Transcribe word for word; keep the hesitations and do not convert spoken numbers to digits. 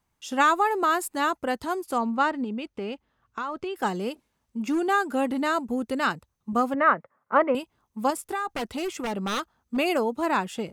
શ્રાવણ માસના પ્રથમ સોમવાર નિમિત્તે આવતીકાલે જૂનાગઢના ભૂતનાથ, ભવનાથ અને વસ્ત્રાપથેશ્વરમાં મેળો ભરાશે.